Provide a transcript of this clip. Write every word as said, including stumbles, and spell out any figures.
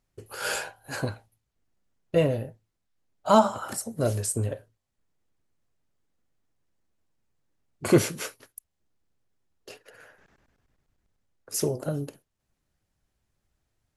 ええ。ああ、そうなんですね。そうなんで。